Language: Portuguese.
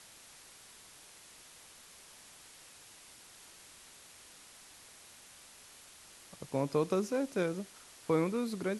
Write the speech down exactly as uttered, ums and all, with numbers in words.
Com toda certeza. Foi um dos grandes